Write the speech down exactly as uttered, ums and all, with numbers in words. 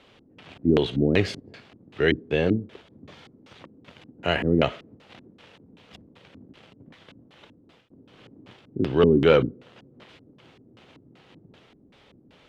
Feels moist, very thin. All right, here we go. It's really good.